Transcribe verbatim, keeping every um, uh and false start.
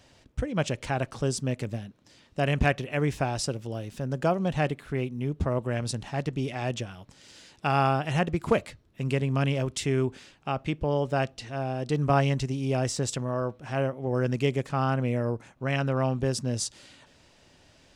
pretty much a cataclysmic event that impacted every facet of life. And the government had to create new programs and had to be agile. Uh, it had to be quick in getting money out to uh, people that uh, didn't buy into the E I system or had, or were in the gig economy or ran their own business.